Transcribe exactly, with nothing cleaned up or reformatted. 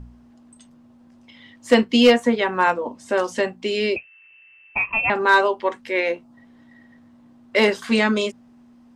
sentí ese llamado, o sea, sentí llamado porque eh, fui a mí